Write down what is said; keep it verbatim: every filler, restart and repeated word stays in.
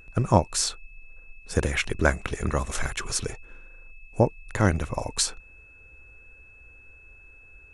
"An ox," said Ashley blankly and rather fatuously. "What kind of ox?"